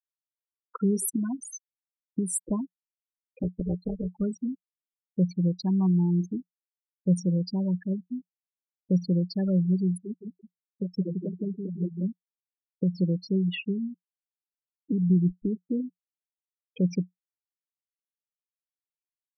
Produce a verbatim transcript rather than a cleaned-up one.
Christmas, Easter, ekiro ky'abakozi, ekiro ky'amamanzi, ekiro ky'abakazi, ekiro ky'abajulizi, ekiro ky'akajuguto, ekiro ky'ebishumo, Eid el-Fitr, ekiro